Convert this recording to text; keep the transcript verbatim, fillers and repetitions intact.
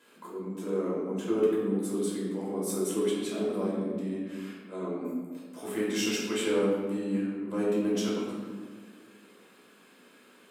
und, äh, und hört genug. So, deswegen brauchen wir uns jetzt, glaube ich, nicht einreihen in die ähm, prophetischen Sprüche, wie weit die Menschen